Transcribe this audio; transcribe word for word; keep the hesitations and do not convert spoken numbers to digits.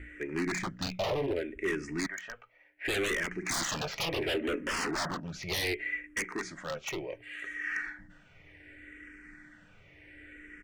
Leadership. The other one is Leadership, Family Application, and Skill Development by Robert Lucier and Christopher Achua.